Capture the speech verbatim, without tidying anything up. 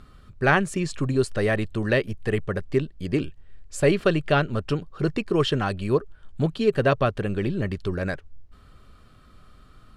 Plan C studios தயாரித்துள்ள இத்திரைப்படத்தில் இதில் சயிஃப் அலி கான் மற்றும் ஹிருத்திக் ரோஷன் ஆகியோர் முக்கிய கதாபாத்திரங்களில் நடித்துள்ளனர்.